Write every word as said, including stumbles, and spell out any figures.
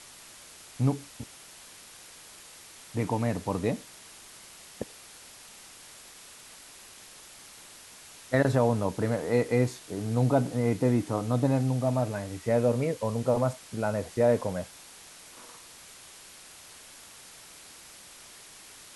No, de comer, ¿por qué? El segundo, primero, es, eh, nunca eh, te he dicho no tener nunca más la necesidad de dormir o nunca más la necesidad de comer.